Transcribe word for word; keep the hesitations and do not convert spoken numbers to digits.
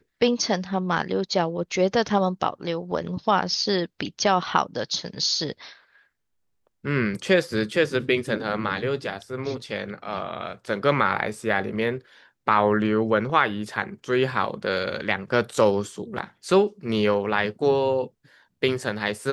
槟城和马六甲，我觉得他们保留文化是比较好的城市。嗯，确实，确实，槟城和马六甲是目前呃整个马来西亚里面保留文化遗产最好的两个州属啦。So，你有来过槟城还是